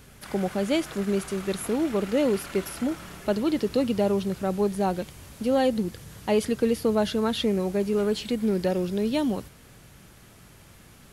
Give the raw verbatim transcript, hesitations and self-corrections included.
Кому хозяйство вместе с ДРСУ, Гордео и спецсму подводят итоги дорожных работ за год. Дела идут. А если колесо вашей машины угодило в очередную дорожную яму,